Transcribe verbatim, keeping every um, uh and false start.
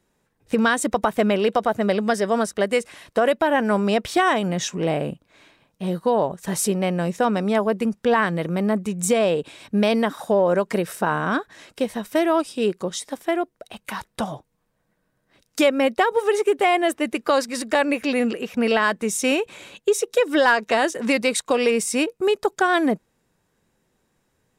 Θυμάσαι Παπαθεμελή, Παπαθεμελή που μαζευόμαστε στις πλατείες. Τώρα η παρανομία ποια είναι, σου λέει. Εγώ θα συνεννοηθώ με μια wedding planner, με ένα ντι τζέι, με ένα χώρο κρυφά και θα φέρω όχι είκοσι, θα φέρω εκατό. Και μετά που βρίσκεται ένας θετικός και σου κάνει ιχνηλάτιση, είσαι και βλάκας, διότι έχεις κολλήσει, μην το κάνετε.